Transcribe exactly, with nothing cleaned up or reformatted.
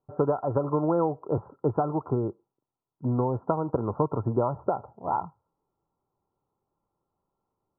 historia es algo nuevo, es, es algo que no estaba entre nosotros y ya va a estar. Wow.